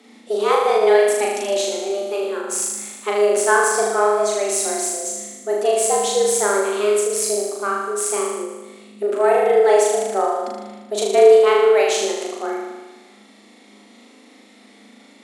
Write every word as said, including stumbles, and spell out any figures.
He had then no expectation of anything else, having exhausted all his resources, with the exception of selling a handsome suit of cloth and satin, embroidered and laced with gold, which had been the admiration of the court.